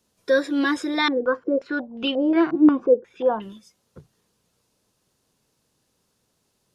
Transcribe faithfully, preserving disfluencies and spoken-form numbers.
Los más largos se subdividen en secciones.